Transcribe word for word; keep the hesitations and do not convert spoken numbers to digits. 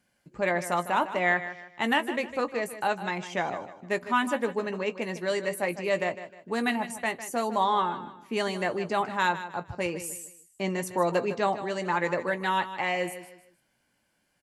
put ourselves out there. And that's a big focus of my show. The concept of Women Waken is really this idea that women have spent so long feeling that we don't have a place in this world, that we don't really matter, that we're not as